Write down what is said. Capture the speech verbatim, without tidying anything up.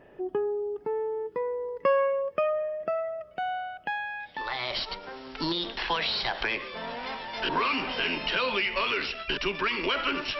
Last meat for supper. Run and tell the others to bring weapons.